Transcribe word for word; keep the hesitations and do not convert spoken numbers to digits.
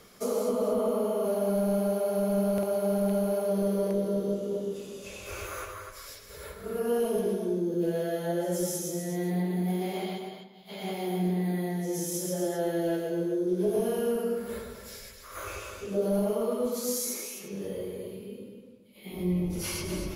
Low, sleep, and